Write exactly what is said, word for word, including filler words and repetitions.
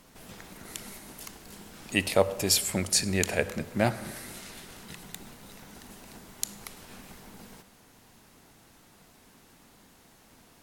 Ich glaube, das funktioniert heute nicht mehr.